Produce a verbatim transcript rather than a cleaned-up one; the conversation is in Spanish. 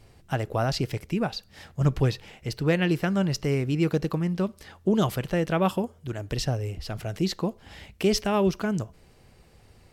adecuadas y efectivas. Bueno, pues estuve analizando en este vídeo que te comento una oferta de trabajo de una empresa de San Francisco que estaba buscando